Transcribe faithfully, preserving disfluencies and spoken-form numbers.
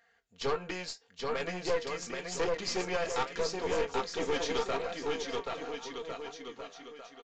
Jaundice, meningitis, সেপ্টিসেমিয়ায় আক্রান্ত হয়ে ভর্তি হয়েছিল তারা।